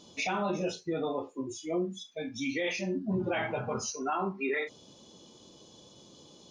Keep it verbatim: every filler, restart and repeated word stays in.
deixant la gestió de les funcions que exigeixen un tracte personal directe.